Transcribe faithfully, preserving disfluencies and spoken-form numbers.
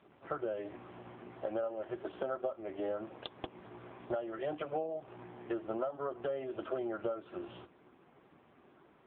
per day, and then I'm going to hit the center button again. Now your interval is the number of days between your doses.